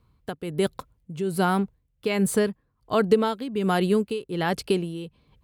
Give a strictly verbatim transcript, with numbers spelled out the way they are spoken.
تپ دق، جذام، کینسر اور دماغی بیماریوں کے علاج کے لیے